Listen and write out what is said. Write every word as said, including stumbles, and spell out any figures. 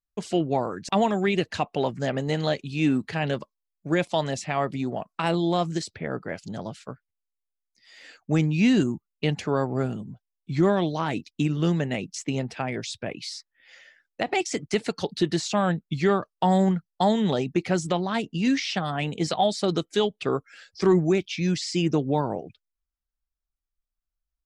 beautiful words. I want to read a couple of them and then let you kind of riff on this however you want. I love this paragraph, Nilofer. When you enter a room, your light illuminates the entire space. That makes it difficult to discern your own only because the light you shine is also the filter through which you see the world.